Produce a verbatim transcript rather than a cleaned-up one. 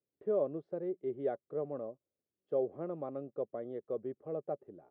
ତଥ୍ୟ ଅନୁସାରେ ଏହି ଆକ୍ରମଣ ଚୌହାଣମାନଙ୍କ ପାଇଁ ଏକ ବିଫଳତା ଥିଲା।